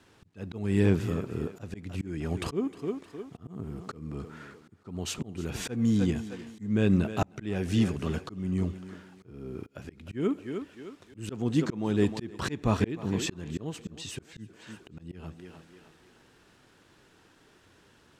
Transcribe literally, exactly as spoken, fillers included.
d'Adam et Ève avec Dieu et entre eux, hein, comme le commencement de la famille humaine appelée à vivre dans la communion euh, avec Dieu. Nous avons dit comment elle a été préparée dans l'Ancienne Alliance, même si ce fut de manière